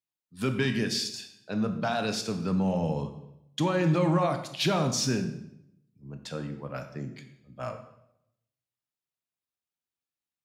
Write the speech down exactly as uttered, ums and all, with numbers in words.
The biggest and the baddest of them all, Dwayne The Rock Johnson. I'm gonna tell you what I think about